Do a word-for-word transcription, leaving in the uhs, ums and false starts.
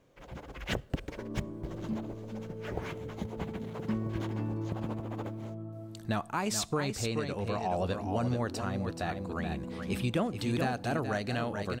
Now, I spray painted over all of it one more time with that green. If you don't do that, that oregano over